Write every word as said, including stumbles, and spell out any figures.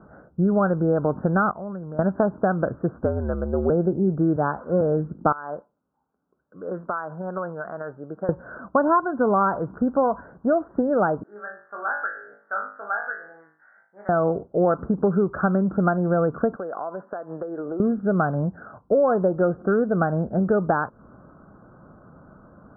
You want to be able to not only manifest them, but sustain them. And the way that you do that is by is by handling your energy. Because what happens a lot is people, you'll see like even celebrities, some celebrities, you know, or people who come into money really quickly, all of a sudden they lose the money, or they go through the money and go back